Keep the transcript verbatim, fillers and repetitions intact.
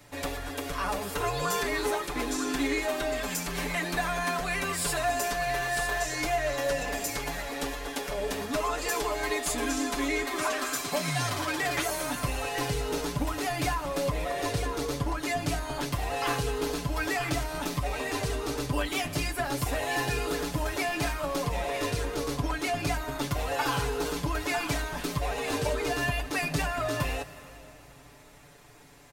I'll throw my hands up in the air and I will say, yeah. Oh Lord, you're worthy to be praised. Oh, yeah, oh, yeah, yeah.